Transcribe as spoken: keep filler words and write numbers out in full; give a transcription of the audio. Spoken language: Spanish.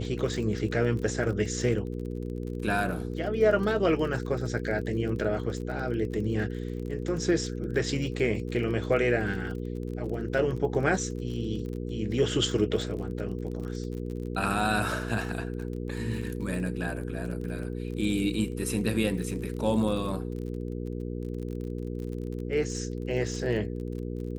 México significaba empezar de cero. Claro. Ya había armado algunas cosas acá, tenía un trabajo estable, tenía... Entonces decidí que, que lo mejor era aguantar un poco más y, y dio sus frutos aguantar un poco más. Ah, bueno, claro, claro, claro. ¿Y, y te sientes bien? ¿Te sientes cómodo? Es, es, eh,